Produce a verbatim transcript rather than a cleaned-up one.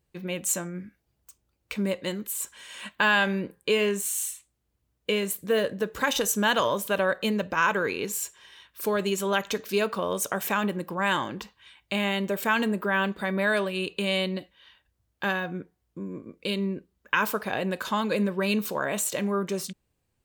you've made some commitments, um, is is the the precious metals that are in the batteries for these electric vehicles are found in the ground, and they're found in the ground primarily in um, in Africa, in the Congo, in the rainforest, and we're just